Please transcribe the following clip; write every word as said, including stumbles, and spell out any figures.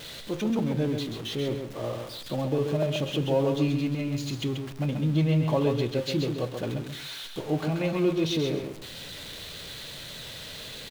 প্রচন্ড মেধাবী ছিল সে। তোমাদের ওখানে সবচেয়ে বড় যে ইঞ্জিনিয়ারিং ইনস্টিটিউট মানে ইঞ্জিনিয়ারিং কলেজ যেটা ছিল তৎকালীন, তো ওখানে হলো যে সে